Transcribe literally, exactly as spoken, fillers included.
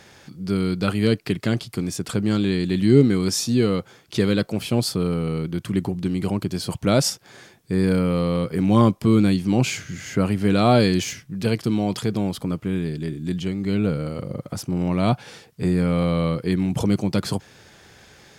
de, d'arriver avec quelqu'un qui connaissait très bien les, les lieux, mais aussi euh, qui avait la confiance euh, de tous les groupes de migrants qui étaient sur place. Et, euh, et moi, un peu naïvement, je, je suis arrivé là et je suis directement entré dans ce qu'on appelait les, les, les jungles euh, à ce moment-là. Et, euh, et mon premier contact sur